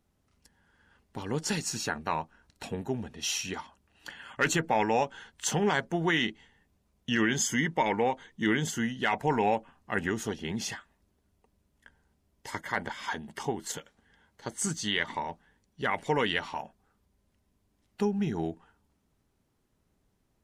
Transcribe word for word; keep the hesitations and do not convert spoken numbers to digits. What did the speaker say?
保罗再次想到同工们的需要，而且保罗从来不为有人属于保罗，有人属于亚波罗而有所影响。他看得很透彻，他自己也好，亚波罗也好，都没有